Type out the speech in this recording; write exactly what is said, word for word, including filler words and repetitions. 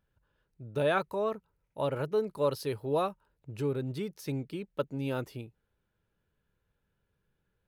दया कौर और रतन कौर से हुआ जो रंजीत सिंह की पत्नियां थीं।